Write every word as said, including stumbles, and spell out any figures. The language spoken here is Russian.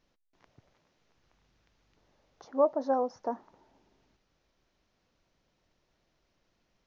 чего пожалуйста